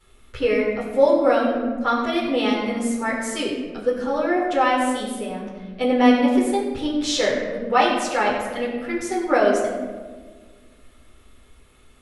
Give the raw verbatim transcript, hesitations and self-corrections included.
appeared a full-grown, confident man in a smart suit of the color of dry sea sand, in a magnificent pink shirt with white stripes and a crimson rose